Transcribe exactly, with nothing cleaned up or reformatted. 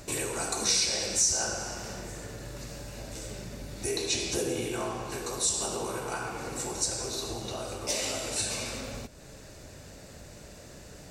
è una coscienza del cittadino, del consumatore, ma forse a questo punto anche per la persona.